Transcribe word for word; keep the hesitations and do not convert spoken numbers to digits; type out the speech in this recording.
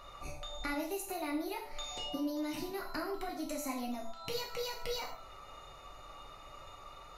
A veces te la miro y me imagino a un pollito saliendo. ¡Pío, pío, pío!